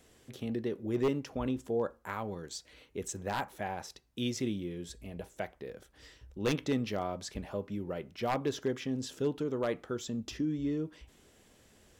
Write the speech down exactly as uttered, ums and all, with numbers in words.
candidate within twenty-four hours. It's that fast, easy to use, and effective. LinkedIn Jobs can help you write job descriptions, filter the right person to you,